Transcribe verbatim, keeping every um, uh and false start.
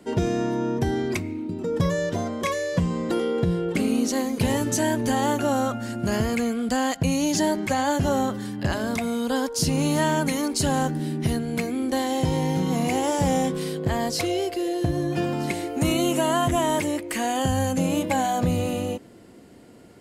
이젠 괜찮다고 나는 다 잊었다고 아무렇지 않은 척 했는데 아직은 네가 가득한 이 밤이